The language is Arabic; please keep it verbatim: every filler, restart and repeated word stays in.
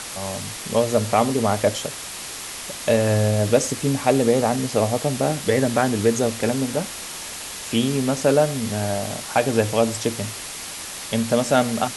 اه معظم تعاملي مع كاتشب. آه بس في محل بعيد عني صراحة بقى، بعيدا بقى عن البيتزا والكلام من ده، في مثلا آه حاجة زي فرايد تشيكن. انت مثلا